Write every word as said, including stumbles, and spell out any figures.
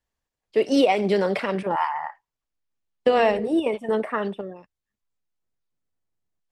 就一眼你就能看出来。对，你一眼就能看出来。